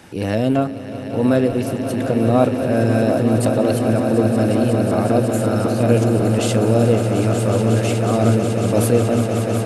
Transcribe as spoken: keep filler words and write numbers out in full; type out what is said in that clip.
إهانة وما لبثت تلك النار أن انتقلت إلى قلوب ملايين الأعراب، فخرجوا إلى الشوارع يرفعون شعارا بسيطا